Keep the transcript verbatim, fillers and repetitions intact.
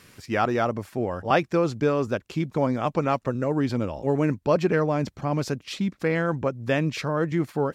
yada yada before, like those bills that keep going up and up for no reason at all. Or when budget airlines promise a cheap fare but then charge you for